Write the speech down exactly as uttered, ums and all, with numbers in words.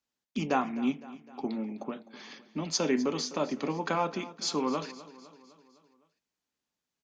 I danni, comunque, non sarebbero stati provocati solo dal